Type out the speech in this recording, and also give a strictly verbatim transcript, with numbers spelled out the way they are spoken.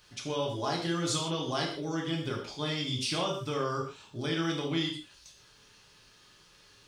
twelve, like Arizona, like Oregon, they're playing each other later in the week.